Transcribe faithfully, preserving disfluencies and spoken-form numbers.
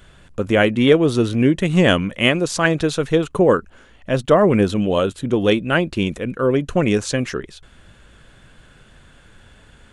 But the idea was as new to him and the scientists of his court as Darwinism was to the late nineteenth and early twentieth centuries.